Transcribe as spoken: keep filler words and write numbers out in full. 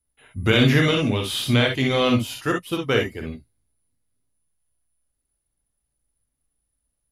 Benjamin was snacking on strips of bacon.